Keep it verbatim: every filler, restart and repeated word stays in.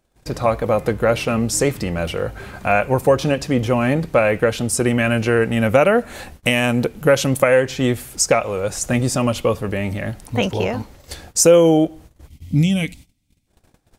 To talk about the Gresham safety measure. Uh, we're fortunate to be joined by Gresham City Manager Nina Vetter and Gresham Fire Chief Scott Lewis. Thank you so much both for being here. Thank you. So, Nina,